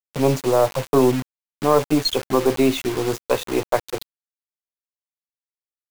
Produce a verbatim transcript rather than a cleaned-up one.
Peninsula, Haiphong, northeast of Mogadishu was especially affected.